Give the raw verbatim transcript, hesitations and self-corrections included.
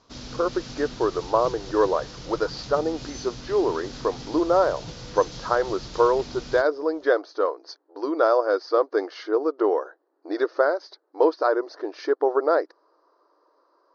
Perfect gift for the mom in your life with a stunning piece of jewelry from Blue Nile. From timeless pearls to dazzling gemstones, Blue Nile has something she'll adore. Need it fast? Most items can ship overnight.